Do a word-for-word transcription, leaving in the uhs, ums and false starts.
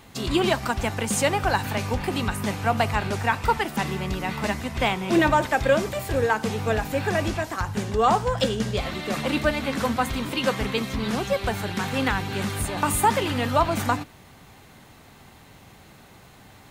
Io li ho cotti a pressione con la Fry Cook di Master Pro by Carlo Cracco per farli venire ancora più teneri. Una volta pronti, frullateli con la fecola di patate, l'uovo e il lievito. Riponete il composto in frigo per venti minuti e poi formate i nuggets. Passateli nell'uovo sbattuto.